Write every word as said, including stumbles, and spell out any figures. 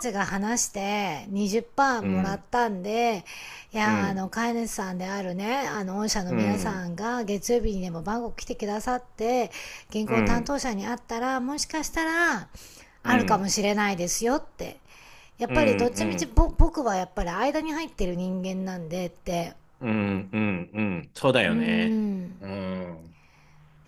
ちが話して にじゅっパーセント もらったんで、うん、いや、うん、あの飼い主さんであるね、あの御社の皆さんが月曜日にでもバンコク来てくださって銀行担当者に会ったら、うん、もしかしたらあるかもしれないですよって、やっぱりどっちみち、うんうん、僕はやっぱり間に入ってる人間なんでって、うんうんうん、そうだよね、うんうん、